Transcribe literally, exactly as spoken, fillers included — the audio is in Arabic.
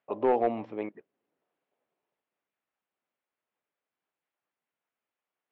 أرضهم في بنج...